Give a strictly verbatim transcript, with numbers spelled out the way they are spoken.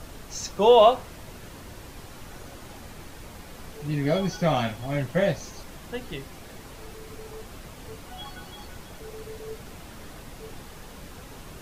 Score. You did go this time. I'm impressed. Thank you.